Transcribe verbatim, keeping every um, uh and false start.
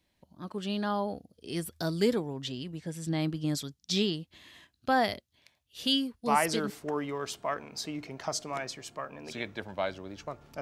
Uncle Gino is a literal G because his name begins with G, but he will visor for your Spartan, so you can customize your Spartan in the so game. You get a different visor with each one.